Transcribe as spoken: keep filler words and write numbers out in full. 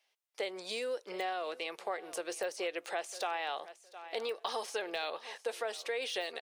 then you know the importance of Associated Press style. And you also know the frustration